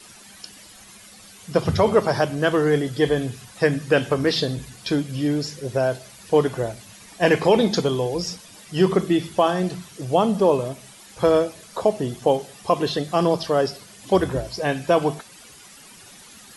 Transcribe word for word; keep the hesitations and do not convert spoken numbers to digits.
The photographer had never really given him them permission to use that photograph. And according to the laws, you could be fined one dollar per copy for publishing unauthorized photographs, and that would